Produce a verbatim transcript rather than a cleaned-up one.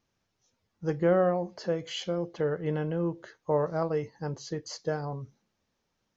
The girl takes shelter in a nook or alley and sits down.